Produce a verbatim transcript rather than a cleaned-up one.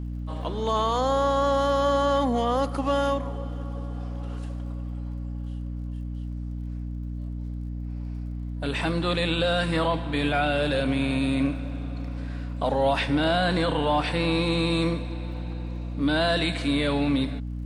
الله أكبر. الحمد لله رب العالمين الرحمن الرحيم مالك يوم الدين